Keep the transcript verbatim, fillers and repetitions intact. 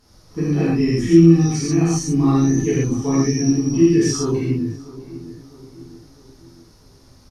wenn dann Delfine zum ersten Mal mit ihren Freundinnen um die Disco gehen.